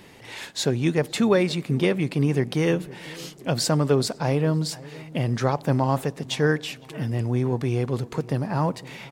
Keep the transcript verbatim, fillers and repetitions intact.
So you have two ways you can give. You can either give of some of those items and drop them off at the church, and then we will be able to put them out.